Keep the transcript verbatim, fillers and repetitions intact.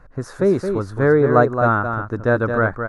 His face was very like that of the dead Abrek,